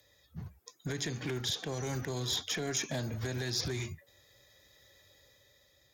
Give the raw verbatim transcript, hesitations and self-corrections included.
Which includes Toronto's Church and Wellesley.